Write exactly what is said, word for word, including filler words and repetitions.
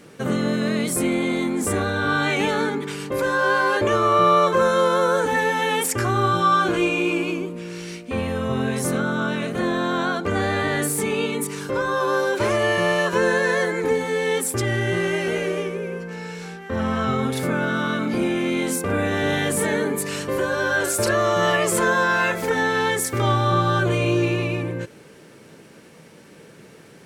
In Zion, the noblest calling, yours are the blessings of heaven this day. Out from his presence, the stars are fast falling.